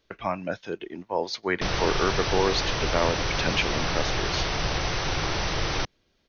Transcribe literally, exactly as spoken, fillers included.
pond method involves waiting for herbivores to devour the potential infestors.